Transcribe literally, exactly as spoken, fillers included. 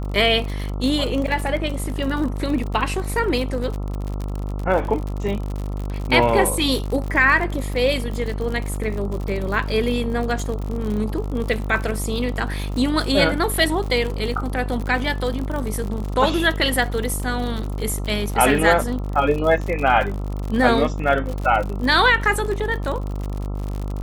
É, e engraçado é que esse filme é um filme de baixo orçamento, viu? Ah, como assim? É porque assim, o cara que fez, o diretor, né, que escreveu o roteiro lá, ele não gastou muito, não teve patrocínio e tal. E, uma, e é. ele não fez roteiro, ele contratou um bocado de ator de improviso. Todos aqueles atores são é, especializados ali não é, em. Ali não é cenário. Não. Ali não é cenário montado. Não, é a casa do diretor.